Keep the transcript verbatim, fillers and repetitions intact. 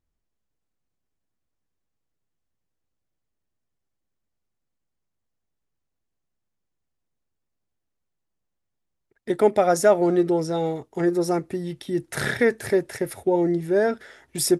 Et comme par hasard, on est dans un, on est dans un pays qui est très très très froid en hiver. Je sais